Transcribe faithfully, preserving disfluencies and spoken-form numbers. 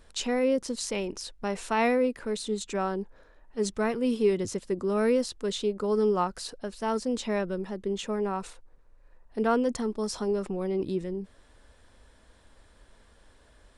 Chariots of saints, by fiery coursers drawn, as brightly hued as if the glorious, bushy, golden locks of thousand cherubim had been shorn off, and on the temples hung of morn and even.